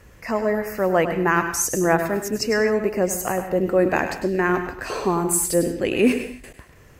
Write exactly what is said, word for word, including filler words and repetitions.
color for like maps and reference material because I've been going back to the map constantly.